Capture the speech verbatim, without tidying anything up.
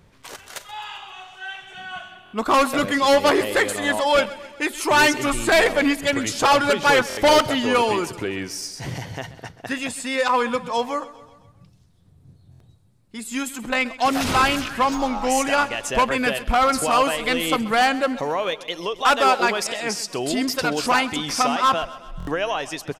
Look how he's looking over, he's fixing his ult. He's trying to save and he's getting shouted at by a forty year old. Please. Did you see how he looked over? He's used to playing online from Mongolia, probably in his parents' house against some random heroic. It looked like other they were almost like, getting uh, teams that are trying to come site, up. Realize it's